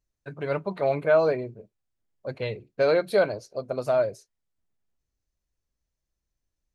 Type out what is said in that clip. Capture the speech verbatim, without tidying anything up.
El primer Pokémon creado de Disney. Ok, ¿te doy opciones o te lo sabes?